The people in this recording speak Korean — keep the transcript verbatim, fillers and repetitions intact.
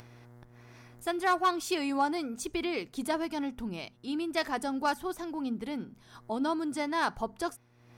산드라 황 시의원은 십일 일 기자회견을 통해 이민자 가정과 소상공인들은 언어 문제나 법적